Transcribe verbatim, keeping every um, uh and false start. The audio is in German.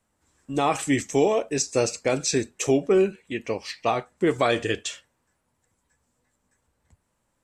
Nach wie vor ist das ganze Tobel jedoch stark bewaldet.